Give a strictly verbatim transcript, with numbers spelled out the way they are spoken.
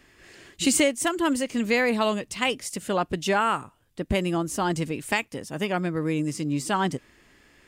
She said sometimes it can vary how long it takes to fill up a jar, depending on scientific factors. I think I remember reading this in New Scientist.